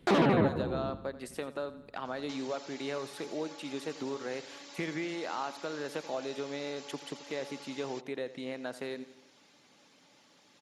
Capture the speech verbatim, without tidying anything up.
जगह पर, जिससे मतलब हमारी जो युवा पीढ़ी है उससे वो चीज़ों से दूर रहे। फिर भी आजकल जैसे कॉलेजों में छुप छुप के ऐसी चीज़ें होती रहती हैं, नशे